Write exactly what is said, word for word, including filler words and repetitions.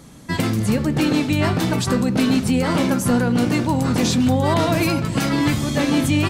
Где бы ты ни бегал, там что бы ты ни делал, там все равно ты будешь мой. Никуда не денешься.